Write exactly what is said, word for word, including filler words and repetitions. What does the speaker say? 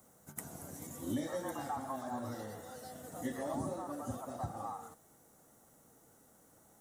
लेने में नाकाम रहे, एक अवसर बन सकता था।